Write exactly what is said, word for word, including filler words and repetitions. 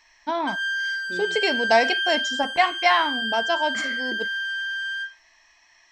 아, 음. 솔직히 뭐 날개뼈에 주사 뺨뺨 맞아가지고 뭐